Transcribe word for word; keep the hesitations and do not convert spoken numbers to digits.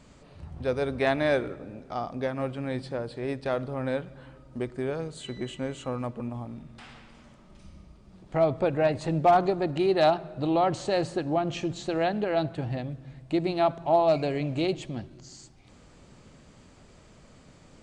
যাদের জ্ঞানের জ্ঞান অর্জনের ইচ্ছা আছে, এই চার ধরনের ব্যক্তিরা শ্রীকৃষ্ণের শরণাপন্ন হন। Prabhupada writes, in Bhagavad Gita, the Lord says that one should surrender unto him, giving up all other engagements.